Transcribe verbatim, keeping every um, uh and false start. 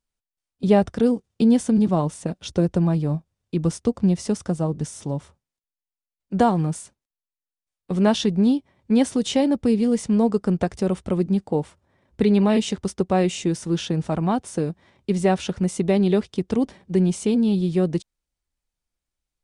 Я открыл и не сомневался, что это мое, ибо стук мне все сказал без слов. Далнос. В наши дни не случайно появилось много контактеров-проводников, принимающих поступающую свыше информацию и взявших на себя нелегкий труд донесения ее до